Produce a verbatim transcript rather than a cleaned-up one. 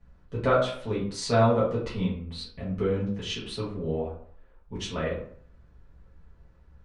The Dutch fleet sailed up the Thames and burned the ships of war which lay